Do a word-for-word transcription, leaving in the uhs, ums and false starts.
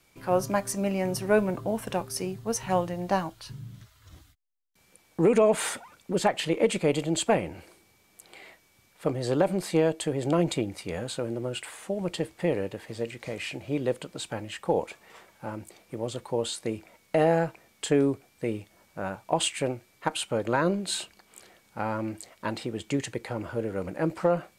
because Maximilian's Roman orthodoxy was held in doubt. Rudolf was actually educated in Spain. From his eleventh year to his nineteenth year, so in the most formative period of his education, he lived at the Spanish court. Um, he was, of course, the heir to the uh, Austrian Habsburg lands, um, and he was due to become Holy Roman Emperor.